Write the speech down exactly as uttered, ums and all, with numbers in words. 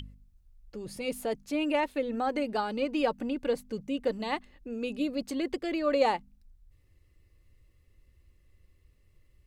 तुसें सच्चें गै फिल्मा दे गाने दी अपनी प्रस्तुति कन्नै मिगी विचलत करी ओड़ेआ ऐ!